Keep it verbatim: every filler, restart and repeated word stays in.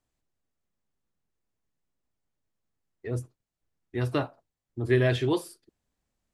يا اسطى، يا اسطى، ما تقلقش، بص.